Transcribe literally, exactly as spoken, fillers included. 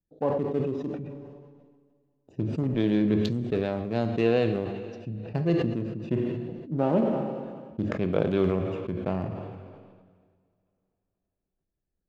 Trois peut-être, je sais plus. C'est fou, le, le, le film, il avait un vrai intérêt, genre, c'est une carré qui était foutu. Bah ouais. Il serait badé aujourd'hui, tu peux pas.